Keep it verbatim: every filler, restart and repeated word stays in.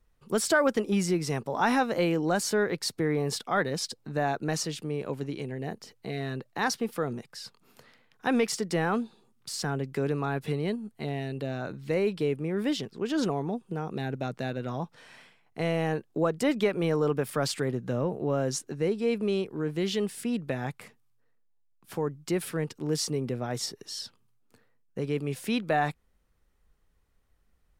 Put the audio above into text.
Let's start with an easy example. I have a lesser experienced artist that messaged me over the internet and asked me for a mix. I mixed it down, sounded good in my opinion, and uh, they gave me revisions, which is normal, not mad about that at all. And what did get me a little bit frustrated, though, was they gave me revision feedback for different listening devices. They gave me feedback